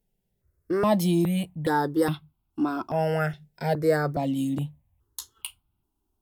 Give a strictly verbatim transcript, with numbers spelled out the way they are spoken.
Mmadụ iri ga-abịa ma ọnwa adị abalị iri.